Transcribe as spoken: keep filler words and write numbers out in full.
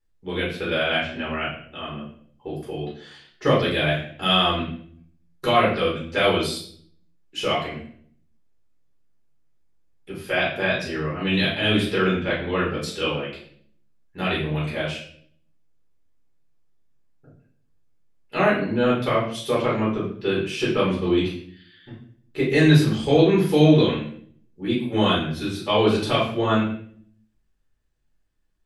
We'll get to that. Actually, now we're at um Hopefold. Drop the guy. Um, got it though. That was shocking. The fat, fat zero. I mean, yeah, I know he's third in the pecking order, but still, like, not even one catch. All right, now talk. Start talking about the the shit bums of the week. Get into some Hold'em Fold'em. Week one. This is always a tough one.